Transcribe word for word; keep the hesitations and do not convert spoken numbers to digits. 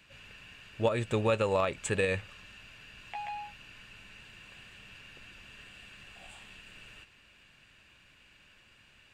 What is the weather like today?